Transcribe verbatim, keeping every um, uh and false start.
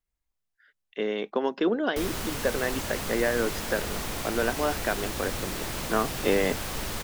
Eh, como que uno ahí internaliza que hay algo externo, cuando las modas cambian, por ejemplo, ¿no? Eh,